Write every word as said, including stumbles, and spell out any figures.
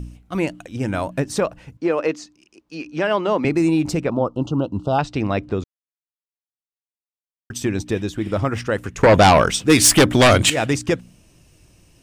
I mean, you know, so, you know, it's, you don't know, maybe they need to take it more intermittent fasting like those students did this week, the hunger strike for twelve hours. They skipped lunch. Yeah, they skipped.